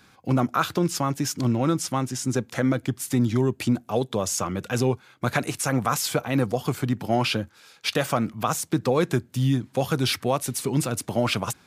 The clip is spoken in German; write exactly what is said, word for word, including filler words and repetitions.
Und am achtundzwanzigsten und neunundzwanzigsten September gibt es den European Outdoor Summit. Also man kann echt sagen, was für eine Woche für die Branche. Stefan, was bedeutet die Woche des Sports jetzt für uns als Branche? Was